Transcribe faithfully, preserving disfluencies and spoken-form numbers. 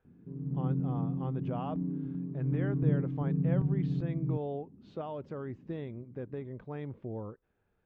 on uh, on the job, and they're there to find every single solitary thing that they can claim for.